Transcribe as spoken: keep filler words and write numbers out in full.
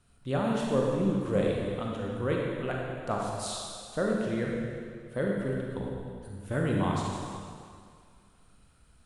The eyes were blue-grey under great black tufts, very clear, very critical, and very masterful.